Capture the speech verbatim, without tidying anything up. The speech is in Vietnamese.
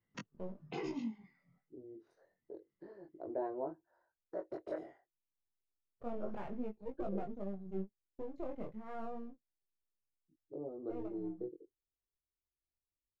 Ừm. Ừm. Đảm đang quá. Còn bạn thì cuối tuần bạn thường làm gì? Cũng chơi thể thao Đúng rồi, hay mình thì là chơi